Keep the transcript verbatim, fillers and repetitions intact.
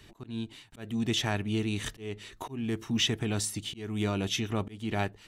کنی و دود چربی ریخته کل پوش پلاستیکی روی آلاچیق را بگیرد